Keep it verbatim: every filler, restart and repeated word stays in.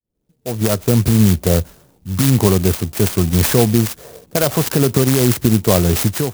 O viață împlinită, dincolo de succesul din showbiz, care a fost călătoria ei spirituală și ce